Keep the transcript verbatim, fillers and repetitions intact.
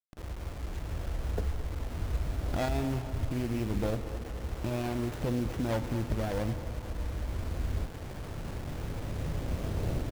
Unbelievable. And we still need some L P for that one.